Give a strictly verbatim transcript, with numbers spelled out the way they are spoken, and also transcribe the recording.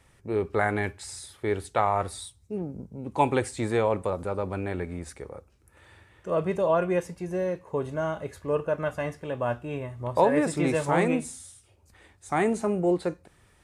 Planets, फिर stars, complex चीज़ें और बहुत ज़्यादा बनने लगी इसके बाद। तो अभी तो और भी ऐसी चीज़ें खोजना, एक्सप्लोर करना साइंस के लिए बाकी है, बहुत सारी ऐसी चीज़ें होंगी। साइंस साइंस हम बोल सकते